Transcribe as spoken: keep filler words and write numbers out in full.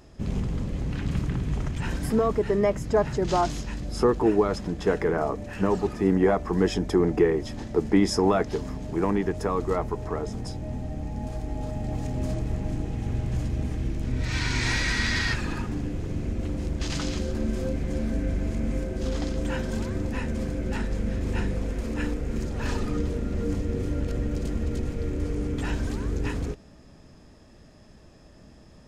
Smoke at the next structure, boss. Circle west and check it out. Noble team, you have permission to engage, but be selective. We don't need to telegraph our presence.